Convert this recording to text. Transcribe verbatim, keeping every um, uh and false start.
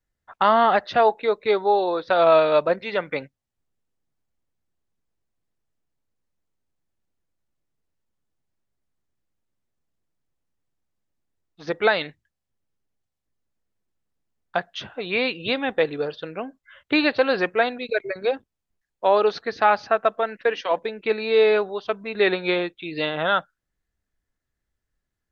हाँ अच्छा, okay okay, वो बंजी जंपिंग। जिपलाइन। अच्छा, ये ये मैं पहली बार सुन रहा हूँ। ठीक है, चलो जिपलाइन भी कर लेंगे। और उसके साथ साथ अपन फिर शॉपिंग के लिए वो सब भी ले लेंगे चीजें, है ना।